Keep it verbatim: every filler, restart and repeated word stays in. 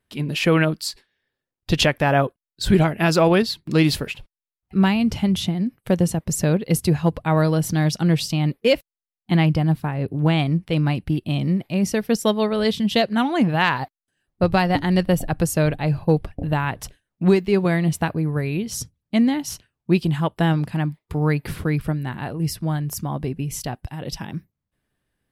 in the show notes to check that out. Sweetheart, as always, ladies first. My intention for this episode is to help our listeners understand if and identify when they might be in a surface level relationship. Not only that, but by the end of this episode, I hope that with the awareness that we raise in this, we can help them kind of break free from that, at least one small baby step at a time.